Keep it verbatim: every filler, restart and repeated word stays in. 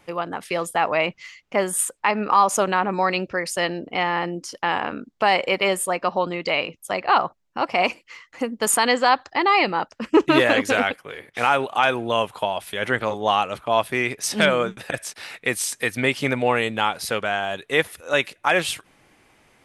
one that feels that way because I'm also not a morning person and um but it is like a whole new day. It's like, oh, okay. The sun is up and I am up. Yeah, exactly. And I I love coffee. I drink a lot of coffee. So Mhm. that's it's it's making the morning not so bad. If like I just